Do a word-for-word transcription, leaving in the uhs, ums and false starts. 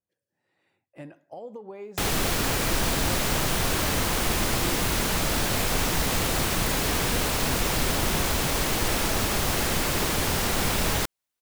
And all the ways